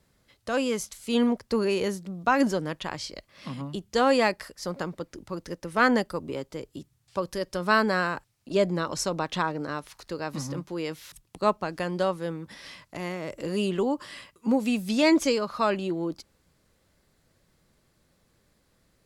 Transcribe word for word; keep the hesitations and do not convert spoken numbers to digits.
To jest film, który jest bardzo na czasie. Mhm. I to, jak są tam portretowane kobiety i portretowana jedna osoba czarna, która mhm. występuje w propagandowym e, reelu, mówi więcej o Hollywood